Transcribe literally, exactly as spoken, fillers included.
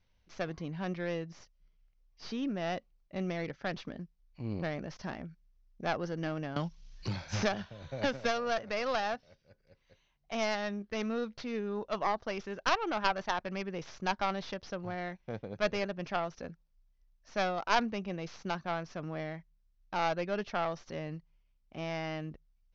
seventeen hundreds. She met and married a Frenchman mm. during this time. That was a no-no. so, so they left, and they moved to, of all places, I don't know how this happened. Maybe they snuck on a ship somewhere, but they end up in Charleston. So I'm thinking they snuck on somewhere. Uh, they go to Charleston, and